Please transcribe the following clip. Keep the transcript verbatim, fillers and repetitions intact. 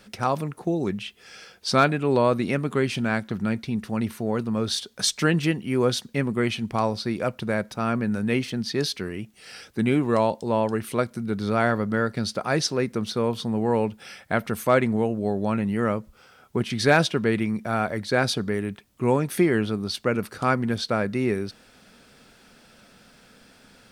Calvin Coolidge signed into law the Immigration Act of nineteen twenty-four, the most stringent U S immigration policy up to that time in the nation's history. The new law reflected the desire of Americans to isolate themselves from the world after fighting World War One in Europe, which exacerbating, uh, exacerbated growing fears of the spread of communist ideas.